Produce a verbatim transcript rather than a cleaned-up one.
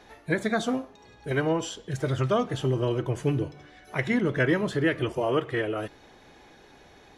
En este caso tenemos este resultado, que son los dados de confundo. Aquí lo que haríamos sería que el jugador que la